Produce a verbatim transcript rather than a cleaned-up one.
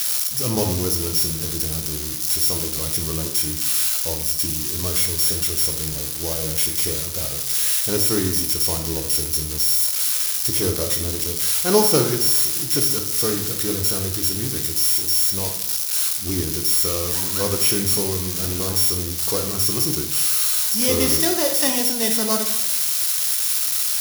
a modern resonance in everything I do to something that I can relate to, of the emotional centre of something, like why I should care about it. And it's very easy to find a lot of things in this to care about dramatically. And also it's, it's just a very appealing sounding piece of music. It's it's not weird, it's uh, rather tuneful and, and nice and quite nice to listen to. Yeah, so, there's still that thing, isn't there, for a lot of